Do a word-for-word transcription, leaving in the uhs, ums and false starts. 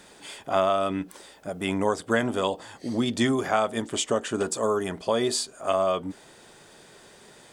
um, uh, being North Grenville, we do have infrastructure that's already in place. Um,